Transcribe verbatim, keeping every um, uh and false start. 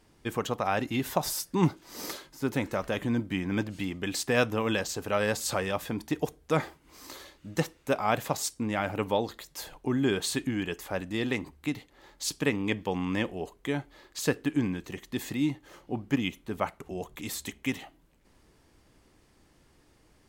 vi fortsatt er i fasten, så tenkte jeg at jeg kunne begynne med et bibelsted og lese fra Jesaja femtiåtte. Dette er fasten jeg har valgt, å løse urettferdige lenker, sprenge båndene i åket, sette undertrykte fri og bryte hvert åk i stykker.